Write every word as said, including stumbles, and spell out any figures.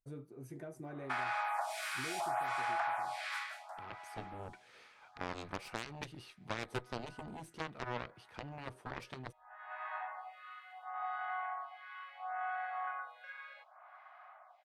Also das sind ganz neue Länder. Absolut. Ähm, wahrscheinlich, ich war jetzt selbst noch nicht in Island, aber ich kann mir vorstellen, dass